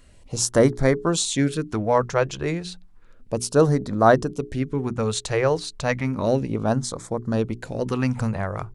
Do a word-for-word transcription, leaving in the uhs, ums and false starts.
His state papers suited the war tragedies, but still he delighted the people with those tales, tagging all the events of what may be called the Lincoln era.